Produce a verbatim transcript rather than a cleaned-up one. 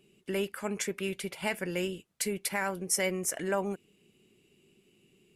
contributed heavily to Townshend's long